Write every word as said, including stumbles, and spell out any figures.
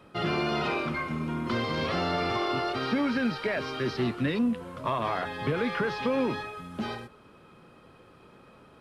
Susan's guests this evening are Billy Crystal,